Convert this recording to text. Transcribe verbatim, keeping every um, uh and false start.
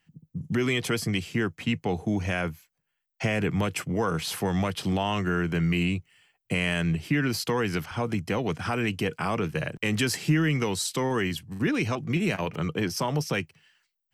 really interesting to hear people who have had it much worse for much longer than me and hear the stories of how they dealt with, how did they get out of that? And just hearing those stories really helped me out. And it's almost like